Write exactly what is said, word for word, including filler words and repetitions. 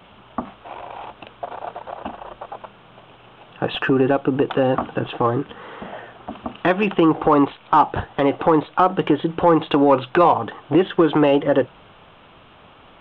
I screwed it up a bit there, that's fine. Everything points up, and it points up because it points towards God. This was made at a